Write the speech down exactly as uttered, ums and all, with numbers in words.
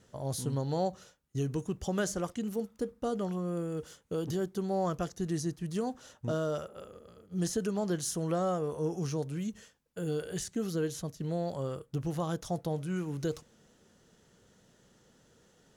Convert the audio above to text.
En mmh. ce moment, il y a eu beaucoup de promesses, alors qu'ils ne vont peut-être pas dans le, euh, directement impacter les étudiants. Mmh. Euh, mais ces demandes, elles sont là euh, aujourd'hui. Euh, est-ce que vous avez le sentiment euh, de pouvoir être entendu ou d'être